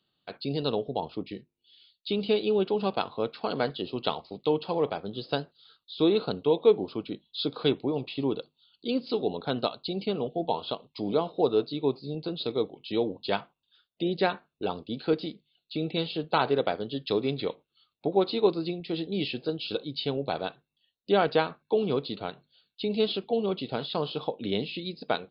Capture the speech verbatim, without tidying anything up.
啊，今天的龙虎榜数据，今天因为中小板和创业板指数涨幅都超过了 百分之三， 所以很多个股数据是可以不用披露的。因此我们看到今天龙虎榜上主要获得机构资金增持的个股只有五家。第一家朗迪科技，今天是大跌了 百分之九点九， 不过机构资金却是逆势增持了一千五百万。第二家公牛集团，今天是公牛集团上市后连续一字板